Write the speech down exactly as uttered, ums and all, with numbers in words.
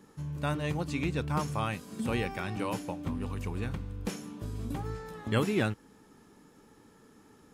但係我自己就貪快，所以係揀咗薄牛肉去做啫。有啲人